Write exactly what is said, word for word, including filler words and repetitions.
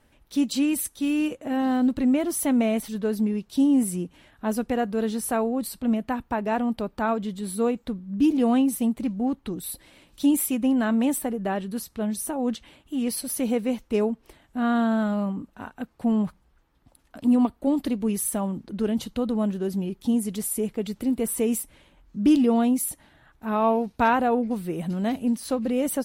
que diz que uh, no primeiro semestre de dois mil e quinze, as operadoras de saúde suplementar pagaram um total de dezoito bilhões em tributos que incidem na mensalidade dos planos de saúde, e isso se reverteu uh, uh, com, em uma contribuição durante todo o ano de dois mil e quinze de cerca de trinta e seis bilhões ao, para o governo, né? E sobre esse